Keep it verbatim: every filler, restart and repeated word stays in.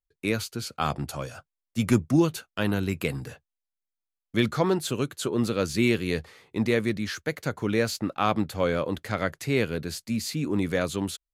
Erstes Abenteuer. Die Geburt einer Legende. Willkommen zurück zu unserer Serie, in der wir die spektakulärsten Abenteuer und Charaktere des D C-Universums